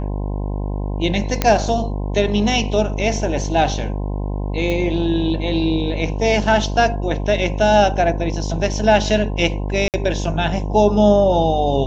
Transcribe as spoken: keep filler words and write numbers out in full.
Y en este caso, Terminator es el slasher. El, el, este hashtag o esta, esta caracterización de slasher es que personajes como